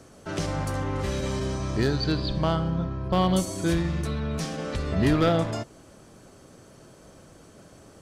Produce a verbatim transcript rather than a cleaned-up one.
Here's a smile upon her face, new love